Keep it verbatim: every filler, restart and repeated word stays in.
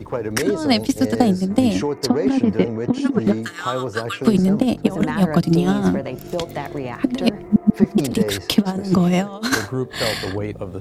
새로운 에피소드가 있는데 청나리들 보고 있는데 여름이었거든요. 하늘에 그렇게 많은 거예요.